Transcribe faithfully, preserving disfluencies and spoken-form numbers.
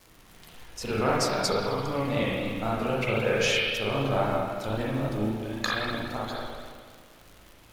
Sytuacja z autonomiami Andhra Pradesh, Telangana, Tamil Nadu and Karnataka.